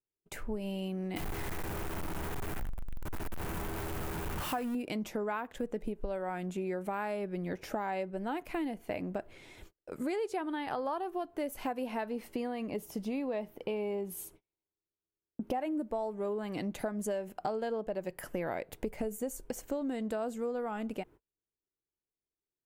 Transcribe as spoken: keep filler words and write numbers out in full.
between how you interact with the people around you, your vibe and your tribe and that kind of thing. But really, Gemini, a lot of what this heavy, heavy feeling is to do with is getting the ball rolling in terms of a little bit of a clear out, because this full moon does roll around again.